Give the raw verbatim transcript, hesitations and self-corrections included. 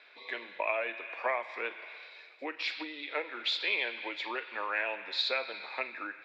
by the prophet, which we understand was written around the seven hundred